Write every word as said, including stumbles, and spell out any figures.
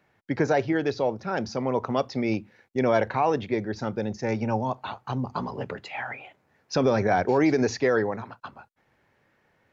Because I hear this all the time. Someone will come up to me, you know, at a college gig or something and say, you know what, I'm, I'm a libertarian, something like that. Or even the scary one, I'm a, I'm a,